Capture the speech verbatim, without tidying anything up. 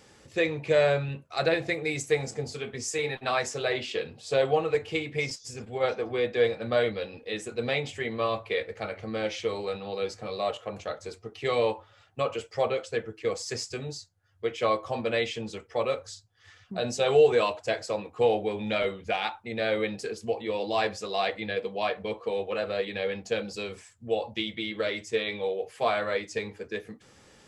I think um, I don't think these things can sort of be seen in isolation. So one of the key pieces of work that we're doing at the moment is that the mainstream market, the kind of commercial and all those kind of large contractors, procure not just products, they procure systems, which are combinations of products. And so all the architects on the call will know that, you know, into what your lives are like, you know, the white book or whatever, you know, in terms of what D B rating or what fire rating for different